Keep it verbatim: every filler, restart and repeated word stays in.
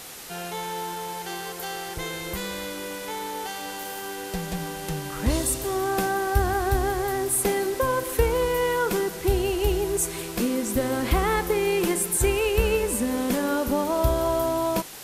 Christmas in the Philippines is the happiest season of all.